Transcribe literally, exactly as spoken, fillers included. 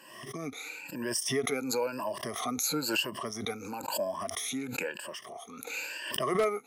investiert werden sollen. Auch der französische Präsident Macron hat viel Geld versprochen. Darüber